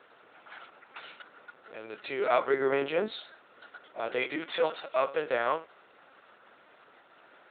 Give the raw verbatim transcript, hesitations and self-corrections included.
And the two outrigger engines, uh, they do tilt up and down.